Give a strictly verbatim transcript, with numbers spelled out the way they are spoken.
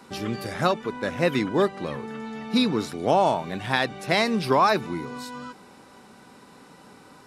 To help with the heavy workload. He was long and had ten drive wheels.